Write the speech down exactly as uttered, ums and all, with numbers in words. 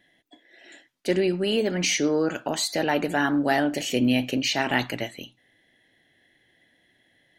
Dydw i wir ddim yn siŵr os dylai dy fam weld y lluniau cyn siarad gyda thi.